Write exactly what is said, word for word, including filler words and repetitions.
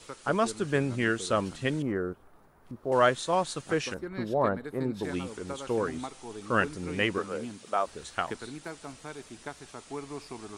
I must have been here some ten years before I saw sufficient to warrant any belief in the stories current in the neighborhood about this house.